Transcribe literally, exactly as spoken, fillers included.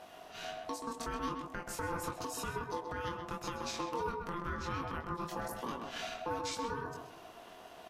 Начни.